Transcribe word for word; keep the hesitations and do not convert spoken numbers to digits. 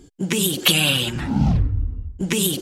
B game. B.